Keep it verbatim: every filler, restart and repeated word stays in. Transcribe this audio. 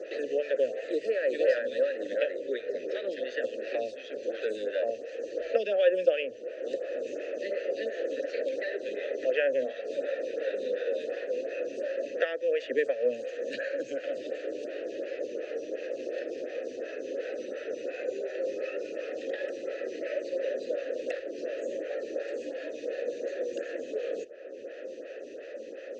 我那个你可以啊，你可以啊，没问题，没问题。交通一下，好，对对对。那我等下回来这边找你。好，现在可以。大家跟我一起被访问。